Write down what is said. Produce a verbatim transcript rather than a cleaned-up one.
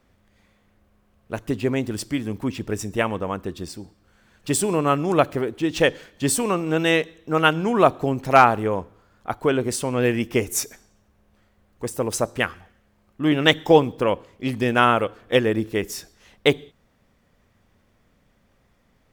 L'atteggiamento, lo spirito in cui ci presentiamo davanti a Gesù. Gesù non ha nulla, che, cioè, Gesù non, non, è, non ha nulla contrario a quelle che sono le ricchezze. Questo lo sappiamo. Lui non è contro il denaro e le ricchezze. È